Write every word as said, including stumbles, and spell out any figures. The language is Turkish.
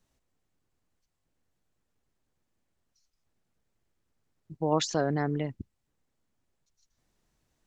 Borsa önemli.